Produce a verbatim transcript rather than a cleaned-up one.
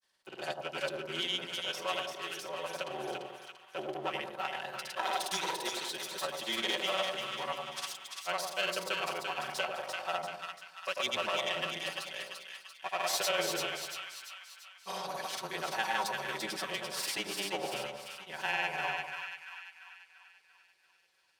Do something, see people, you know, hang out.